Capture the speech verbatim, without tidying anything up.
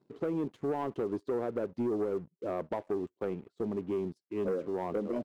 playing in Toronto, they still had that deal where uh, Buffalo was playing so many games in oh, yeah. Toronto.